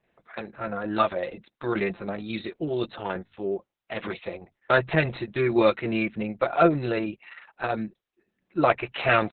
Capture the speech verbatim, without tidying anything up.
and, and I love it. It's brilliant, and I use it all the time for everything. I tend to do work in the evening, but only um, like account